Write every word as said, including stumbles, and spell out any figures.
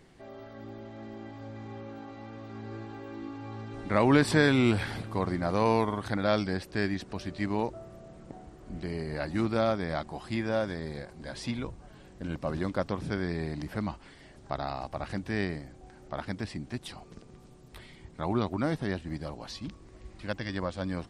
Raúl es el coordinador general de este dispositivo de ayuda, de acogida, de, de asilo en el pabellón catorce del IFEMA para, para gente para gente sin techo. Raúl, ¿alguna vez habías vivido algo así? Fíjate que llevas años